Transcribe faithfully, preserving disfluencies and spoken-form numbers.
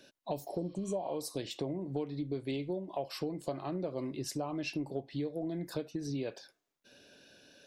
Aufgrund dieser Ausrichtung wurde die Bewegung auch schon von anderen islamischen Gruppierungen kritisiert.